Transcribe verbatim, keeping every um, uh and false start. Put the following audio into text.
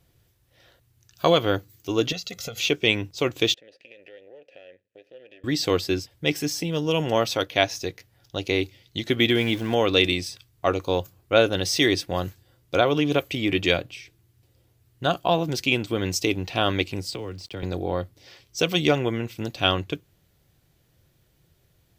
However, the logistics of shipping swordfish to Muskegon during wartime with limited resources makes this seem a little more sarcastic, like a "you could be doing even more, ladies" article, rather than a serious one, but I will leave it up to you to judge. Not all of Muskegon's women stayed in town making swords during the war. Several young women from the town took